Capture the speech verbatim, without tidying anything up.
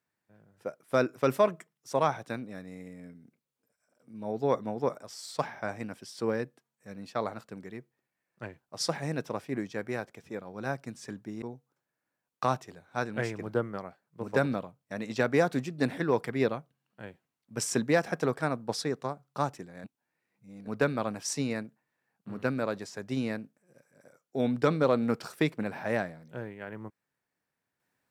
فالفرق صراحة يعني موضوع موضوع الصحة هنا في السويد، يعني إن شاء الله هنختم قريب. أي. الصحة هنا ترى فيه له إيجابيات كثيرة، ولكن سلبيته قاتلة. هذه المشكلة. أي مدمرة. بالضبط. مدمرة. يعني إيجابياته جدا حلوة وكبيرة. أي. بس سلبيات حتى لو كانت بسيطة قاتلة، يعني مدمرة نفسيا، مدمرة جسديا، ومدمرة إنه تخفيك من الحياة يعني. أي يعني